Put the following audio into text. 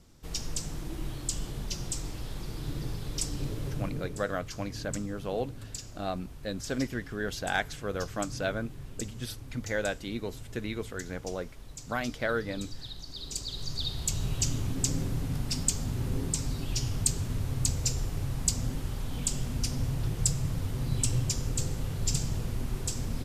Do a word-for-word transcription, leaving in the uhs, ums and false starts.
twenty, like right around twenty-seven years old, um, and seventy-three career sacks for their front seven. Like, you just compare that to Eagles, to the Eagles, for example. Like, Ryan Kerrigan.